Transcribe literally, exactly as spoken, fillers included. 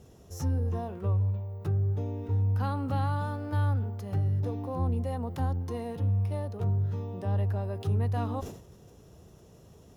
だろう。看板なんてどこにでも立ってるけど、誰かが決めた方